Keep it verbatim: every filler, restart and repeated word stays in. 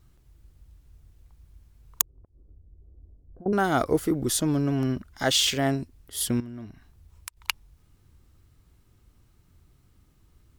Kwan a ofi bosom no mu ahyerɛn sum no mu.